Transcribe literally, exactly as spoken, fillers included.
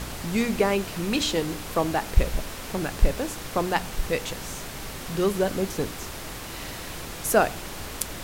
you gain commission from that purpose, from that purpose, from that purchase. Does that make sense? So,